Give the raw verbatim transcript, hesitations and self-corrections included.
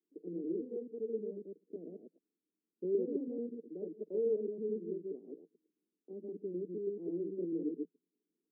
and the real pretty man set up. For the moment, that's all I can do. As I can see, I am the minute.